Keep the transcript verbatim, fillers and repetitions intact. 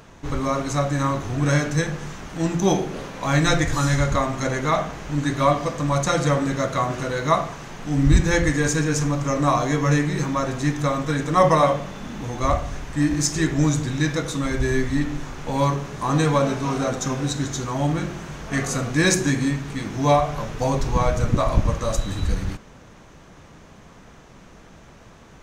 परिवार के साथ यहाँ घूम रहे थे उनको आईना दिखाने का काम करेगा, उनके गाल पर तमाचा जमाने का काम करेगा। उम्मीद है कि जैसे जैसे मतगणना आगे बढ़ेगी हमारी जीत का अंतर इतना बड़ा होगा कि इसकी गूंज दिल्ली तक सुनाई देगी और आने वाले दो हज़ार चौबीस के चुनावों में एक संदेश देगी कि हुआ अब बहुत हुआ, जनता अब बर्दाश्त नहीं करेगी।